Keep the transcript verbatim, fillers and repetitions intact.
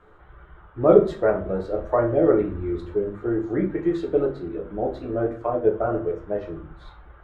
Mode scramblers are primarily used to improve reproducibility of multi-mode fiber bandwidth measurements.